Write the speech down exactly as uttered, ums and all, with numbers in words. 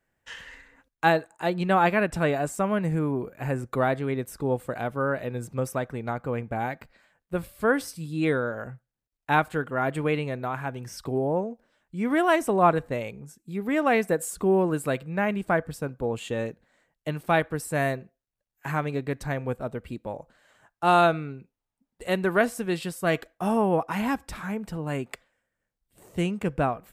I, I, you know, I got to tell you, as someone who has graduated school forever and is most likely not going back, the first year after graduating and not having school, you realize a lot of things. You realize that school is like ninety-five percent bullshit and five percent having a good time with other people. Um, and the rest of it is just like, oh, I have time to like think about